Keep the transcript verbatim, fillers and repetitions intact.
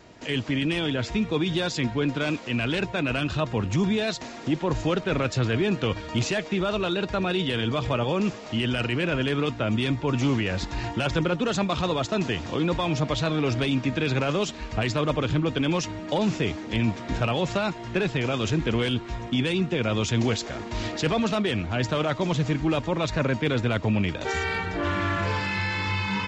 El Pirineo y las cinco villas se encuentran en alerta naranja por lluvias y por fuertes rachas de viento, y se ha activado la alerta amarilla en el Bajo Aragón y en la Ribera del Ebro también por lluvias. Las temperaturas han bajado bastante. Hoy no vamos a pasar de los veintitrés grados. A esta hora, por ejemplo, tenemos once en Zaragoza, trece grados en Teruel y veinte grados en Huesca. Sepamos también a esta hora cómo se circula por las carreteras de la comunidad.